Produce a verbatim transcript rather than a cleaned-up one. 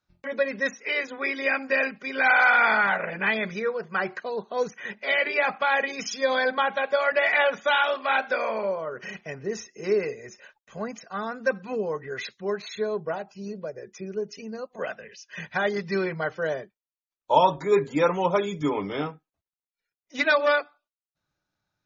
Everybody, this is William del Pilar, and I am here with my co-host, Eddie Aparicio, El Matador de El Salvador. And this is Points on the Board, your sports show brought to you by the two Latino brothers. How you doing, my friend? All good, Guillermo. How you doing, man? You know what?